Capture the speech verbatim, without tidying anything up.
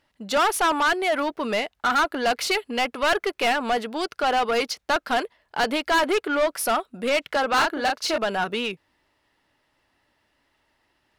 जँ सामान्य रूपमे अहाँक लक्ष्य नेटवर्ककेँ मजबूत करब अछि तखन अधिकाधिक लोकसँ भेँट करबाक लक्ष्य बनाबी।